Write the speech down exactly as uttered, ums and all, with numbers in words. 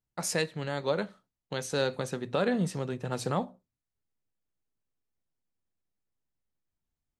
A sétimo, né, agora? Com essa, com essa vitória em cima do Internacional?